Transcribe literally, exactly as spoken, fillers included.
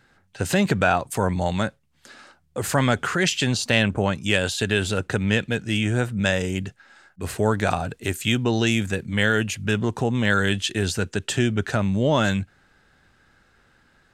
to think about for a moment. From a Christian standpoint, yes, it is a commitment that you have made before God. If you believe that marriage, biblical marriage, is that the two become one,